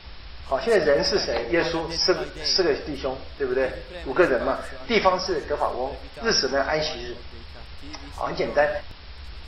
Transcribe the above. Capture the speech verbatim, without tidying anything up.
好，现在人是谁？耶稣四四个弟兄，对不对？五个人嘛。地方是格法翁，日子呢安息日。好，很简单。